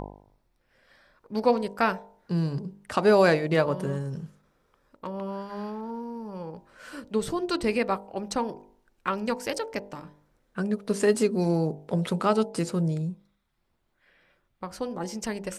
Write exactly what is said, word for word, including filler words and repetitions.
무거우니까. 음, 가벼워야 유리하거든. 어, 어, 너 손도 되게 막 엄청 악력 세졌겠다. 악력도 세지고 엄청 까졌지, 손이. 막 손 만신창이 됐었겠다.